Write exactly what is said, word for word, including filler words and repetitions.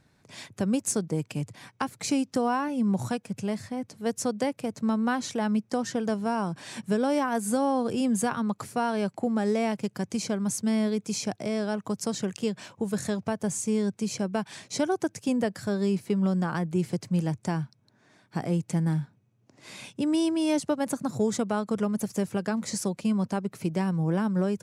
תמיד צודקת, אף כשהיא טועה היא מוחקת לכת וצודקת ממש לאמיתו של דבר, ולא יעזור אם זעם הכפר יקום עליה כקטיש על מסמר, היא תישאר על קוצו של קיר ובחרפת הסיר תישבע, שלא תתקין דג חריף אם לא נעדיף את מילתה האיתנה. אם מי יש במצח נחוש, הברקוד לא מצפצף לה גם כשסורקים אותה בקפידה, מעולם לא